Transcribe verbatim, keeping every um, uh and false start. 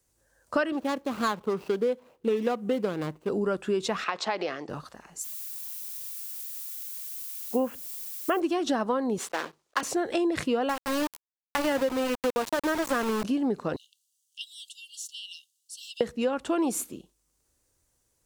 کاری میکرد که هر طور شده لیلا بداند که او را توی چه هچلی انداخته است. گفت من دیگر جوان نیستم. اصلا عین خیالم اگر به میل تو باشد من را زمینگیر میکنی. اختیار تو نیستی.